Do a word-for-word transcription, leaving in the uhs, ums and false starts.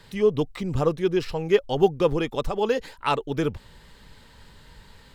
দক্ষিণ ভারতীয়দের সঙ্গে অবজ্ঞাভরে কথা বলে আর ওদের